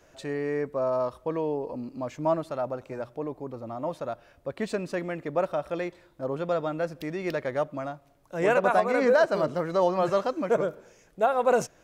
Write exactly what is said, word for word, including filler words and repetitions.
چې په خپلو ماشومانو سره بلکې د خپلو کور د زنانو سره په کچن سیګمنټ کې برخه اخلئ روژه به باندې داسې تېرېږي لکه ګپ مڼه دا څه مطلب چې دا اوس مزل ختمه شوه دا خبره